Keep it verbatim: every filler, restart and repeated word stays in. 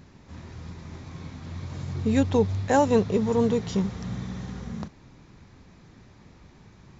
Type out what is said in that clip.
ютуб элвин и бурундуки